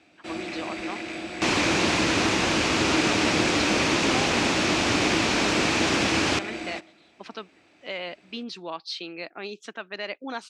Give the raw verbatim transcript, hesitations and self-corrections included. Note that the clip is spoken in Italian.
Ogni giorno. Ovviamente ho fatto, ehm, binge watching, ho iniziato a vedere una